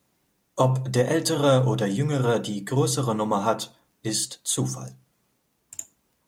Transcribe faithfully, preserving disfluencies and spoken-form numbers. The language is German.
Ob der Ältere oder Jüngere die größere Nummer hat, ist Zufall.